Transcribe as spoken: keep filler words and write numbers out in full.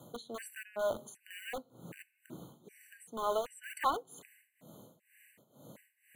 smaller fonts.